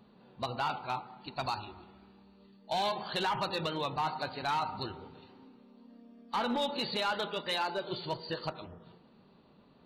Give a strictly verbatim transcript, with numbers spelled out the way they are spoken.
Baghdad का की तबाही हुई और खिलाफत बनु अब्बास का चिराग गुल हो गया। अरबों की सियादत और क़यादत उस वक्त से खत्म हो गई।